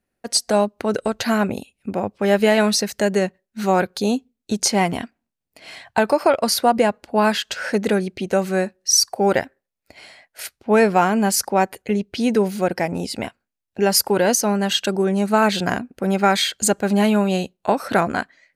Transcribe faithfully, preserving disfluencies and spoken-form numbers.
to pod oczami, bo pojawiają się wtedy worki i cienie. Alkohol osłabia płaszcz hydrolipidowy skóry. Wpływa na skład lipidów w organizmie. Dla skóry są one szczególnie ważne, ponieważ zapewniają jej ochronę